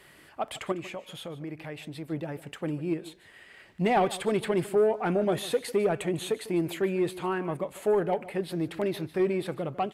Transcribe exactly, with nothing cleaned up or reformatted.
up to twenty shots or so of medications every day for twenty years. Now it's twenty twenty-four, I'm almost sixty, I turned sixty in three years' time. I've got four adult kids in their twenties and thirties, I've got a bunch